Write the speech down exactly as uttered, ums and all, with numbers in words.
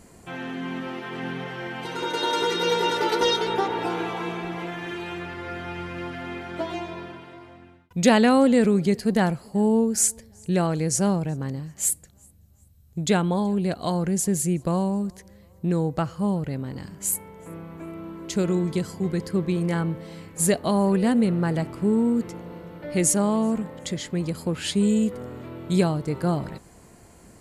جلال روی تو در حسن لاله زار من است، جمال عارض زیبات نوبهار من است. چو روی خوب تو بینم ز عالم ملکوت، هزار چشمه خورشید یادگار